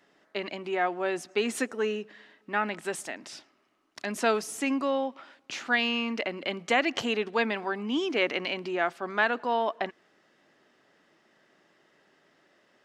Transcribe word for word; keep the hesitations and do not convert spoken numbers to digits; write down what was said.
in India was basically non-existent. And so single, trained, and, and dedicated women were needed in India for medical and